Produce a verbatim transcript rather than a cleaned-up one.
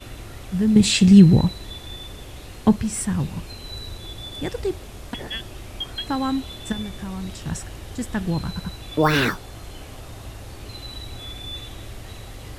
wymyśliło, opisało. Ja do tej trwałam, zamykałam i trzask. Czysta głowa. Wow.